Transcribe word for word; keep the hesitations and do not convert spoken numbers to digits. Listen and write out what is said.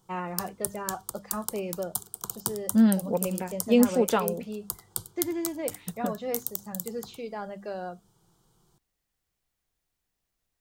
啊，然后一个叫 account payable， 就是嗯，我明白，应付账务。对对对对对，然后我就会时常就是去到那个